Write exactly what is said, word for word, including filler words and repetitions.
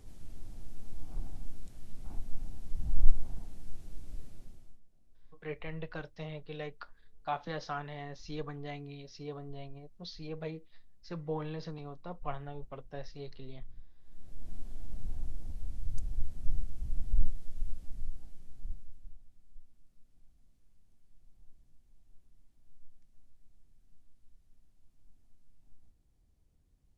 Pretend करते हैं कि लाइक काफी आसान है, सीए बन जाएंगे, सीए बन जाएंगे। तो सीए भाई सिर्फ बोलने से नहीं होता, पढ़ना भी पड़ता है सीए के लिए।